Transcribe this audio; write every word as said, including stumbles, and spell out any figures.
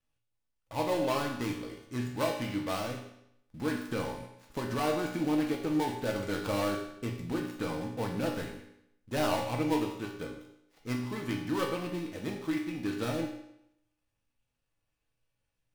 AutoLine Daily is brought to you by Bridgestone. For drivers who want to get the most out of their cars, it's Bridgestone or nothing. Dow Automotive Systems, improving durability and increasing design